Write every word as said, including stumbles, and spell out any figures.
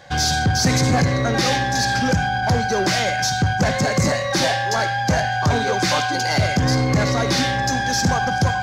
Six pack, unload this clip on your ass. Rat tat tat tat like that on your fucking ass. As I keep through this motherfucker.